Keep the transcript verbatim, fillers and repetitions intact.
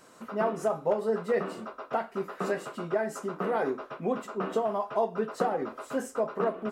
miał za Boże dzieci. Takich w chrześcijańskim kraju łódź uczono obyczaju. Wszystko propustkował.